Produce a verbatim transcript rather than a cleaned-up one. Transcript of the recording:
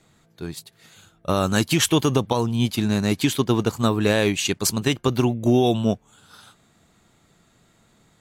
То есть э, найти что-то дополнительное, найти что-то вдохновляющее, посмотреть по-другому.